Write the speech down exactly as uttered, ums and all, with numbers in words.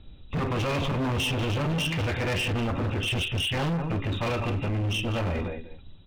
Proposar les formulacions de zones que requereixen una protecció especial pel que fa a la contaminació de l'aire.